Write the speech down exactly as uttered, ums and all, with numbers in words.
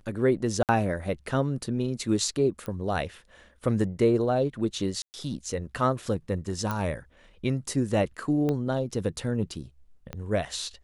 A great desire had come to me to escape from life, from the daylight which is heat and conflict and desire, into that cool night of eternity and rest.